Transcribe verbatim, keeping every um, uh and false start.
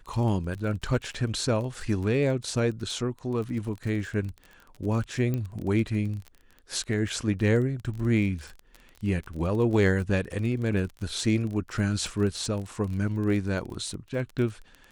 Calm and untouched himself, he lay outside the circle of evocation, watching, waiting, scarcely daring to breathe, yet well aware that any minute the scene would transfer itself from memory that was subjective